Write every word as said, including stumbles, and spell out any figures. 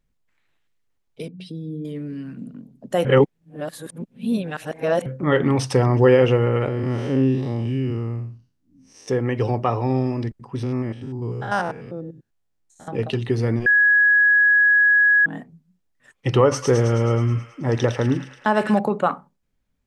Et puis, hum, t'as été Et la oui, mais enfin, ouais, non, c'était un voyage. Euh, on a eu, euh, c'était mes grands-parents, des cousins et tout, euh, ah, euh, il y a sympa. quelques années. Ouais. Et toi, c'était euh, avec la famille? Avec mon copain.